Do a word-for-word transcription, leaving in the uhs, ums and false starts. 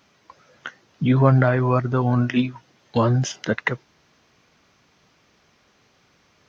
You and I were the only ones that kept